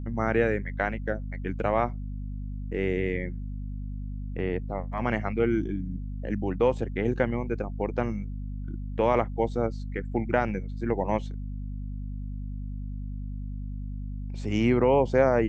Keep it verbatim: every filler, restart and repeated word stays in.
misma área de mecánica en la que él trabaja. eh, eh, estaba manejando el, el, el bulldozer, que es el camión donde transportan todas las cosas, que es full grande, no sé si lo conoces. Sí, bro, o sea,